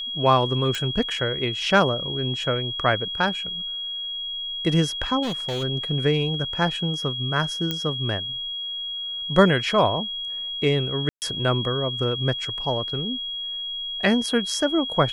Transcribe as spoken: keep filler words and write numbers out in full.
while the motion picture is shallow in showing private passion. It is powerful in conveying the passions of masses of men. Bernard Shaw, in a recent number of the Metropolitan, answered several questions